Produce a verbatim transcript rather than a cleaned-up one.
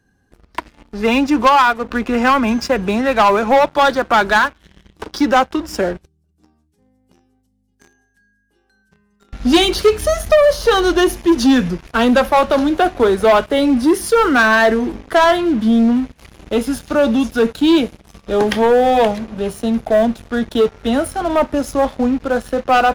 Vende igual água, porque realmente é bem legal. Errou, pode apagar, que dá tudo certo. Gente, o que, que vocês estão achando desse pedido? Ainda falta muita coisa, ó. Tem dicionário, carimbinho. Esses produtos aqui, eu vou ver se encontro, porque pensa numa pessoa ruim pra separar